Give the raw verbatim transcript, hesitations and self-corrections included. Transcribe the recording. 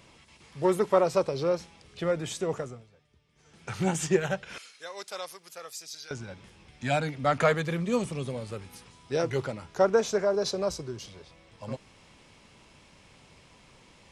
Bozluk parası atacağız. Kime düştü o kazanacak. Nasıl ya? Ya o tarafı bu tarafı seçeceğiz yani. Yani ben kaybederim diyor musun o zaman Zabit? Ya Gökhan'a. Kardeşle kardeşle nasıl dövüşeceğiz? Ama